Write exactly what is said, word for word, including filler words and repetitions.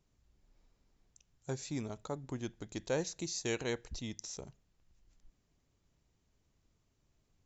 афина как будет по китайски серая птица